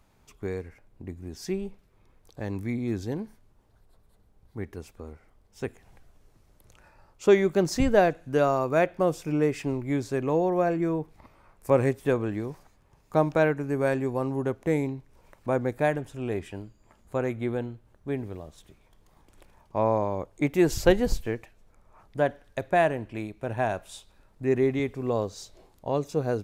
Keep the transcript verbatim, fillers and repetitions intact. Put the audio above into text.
square degree C, and V is in meters per second. So, you can see that the Watt-Mouse relation gives a lower value for H W compared to the value one would obtain by McAdams relation for a given wind velocity. Uh, it is suggested that apparently perhaps the radiative loss also has